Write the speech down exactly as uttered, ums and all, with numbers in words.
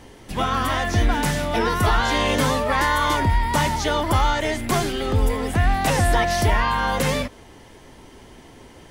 Watching and watching around, fight your hardest but lose. It's like shouting.